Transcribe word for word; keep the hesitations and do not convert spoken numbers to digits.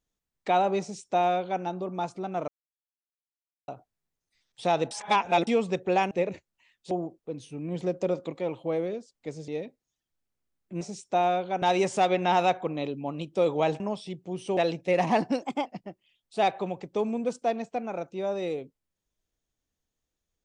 cada vez está ganando más la narrativa. O sea, de anuncios de Planter, en su newsletter, creo que el jueves, que se sigue, está, nadie sabe nada con el monito de Walter, no, sí puso, o sea, literal. O sea, como que todo el mundo está en esta narrativa de